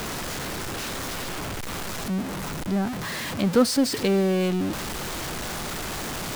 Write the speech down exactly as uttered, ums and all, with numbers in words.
¿Ya? Entonces, el,